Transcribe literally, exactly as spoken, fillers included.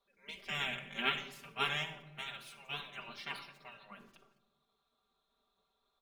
Michael et Alice Balin mènent souvent des recherches conjointes.